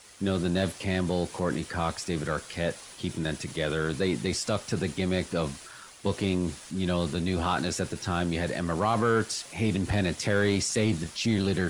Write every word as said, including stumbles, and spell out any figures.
you know, the Neve Campbell, Courtney Cox, David Arquette, keeping them together. They they stuck to the gimmick of booking, you know, the new hotness at the time. You had Emma Roberts, Hayden Panettiere, say the cheerleader